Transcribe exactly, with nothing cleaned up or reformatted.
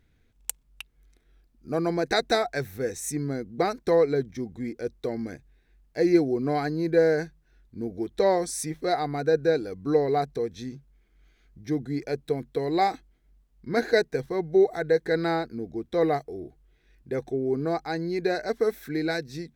Nɔnɔmetata eve si me gbãtɔ le dzogoe etɔ̃ me eye wònɔ anyi ɖe nogotɔ si ƒe amadede le blɔ la tɔ dzi. Dzogoe etɔ̃ tɔ la mexe teƒe bo aɖeke na nogotɔ la o, ɖeko wònɔ anyi ɖe eƒe fli la dzi